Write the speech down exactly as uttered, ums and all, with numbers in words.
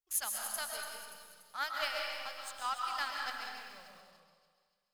ಸಮೋಸ ಬೇಕಿತ್ತು, ಆದರೆ ಅದು ಸ್ಟಾಕ್ ಇಲ್ಲ ಅಂತ ಹೇಳಿದ್ರು.